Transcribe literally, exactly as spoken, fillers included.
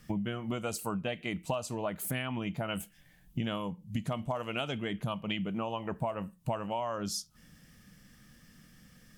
who've been with us for a decade plus, who are like family, kind of, you know, become part of another great company, but no longer part of part of ours.